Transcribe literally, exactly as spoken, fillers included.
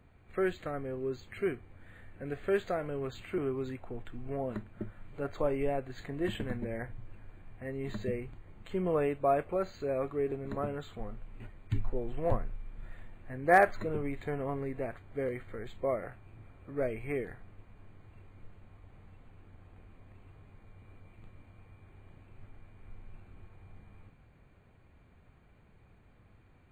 first time it was true. And the first time it was true, it was equal to one. That's why you add this condition in there, and you say accumulate by plus cell greater than minus one equals one. And that's going to return only that very first bar right here.